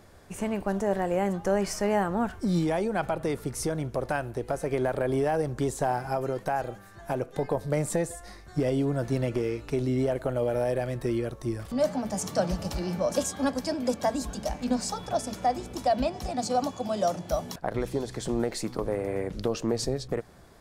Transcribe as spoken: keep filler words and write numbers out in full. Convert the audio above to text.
Ficción y cuento de realidad en toda historia de amor. Y hay una parte de ficción importante. Pasa que la realidad empieza a brotar a los pocos meses y ahí uno tiene que, que lidiar con lo verdaderamente divertido. No es como estas historias que escribís vos, es una cuestión de estadística. Y nosotros estadísticamente nos llevamos como el orto. Hay relaciones que son un éxito de dos meses, pero